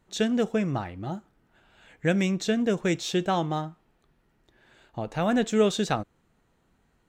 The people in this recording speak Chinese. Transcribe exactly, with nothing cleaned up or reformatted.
真的会买吗？人民真的会吃到吗？好，台湾的猪肉市场